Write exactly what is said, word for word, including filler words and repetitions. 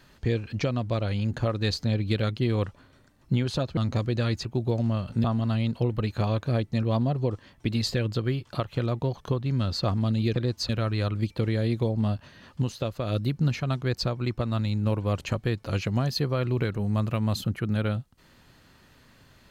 per ճանապարհային քարտեզներ գիրակի օր New South Wales կապիտայցիկու կողմը նամանային Օլբրի քաղաքը հայտնելու համար, որ պիտի ստեղծվի արխեոլոգիական կոդիմը սահմանը ելեց ներառյալ Վիկտորիայի կողմը Մուստաֆա Ադիբ նշանակվեցավ Լիբանանի նոր վարչապետ, այժմ այս եւ այլ ուրերու մանրամասնությունները